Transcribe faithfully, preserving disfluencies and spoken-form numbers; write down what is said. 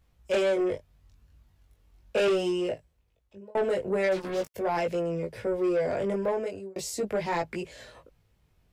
in a moment where you were thriving in your career, in a moment you were super happy,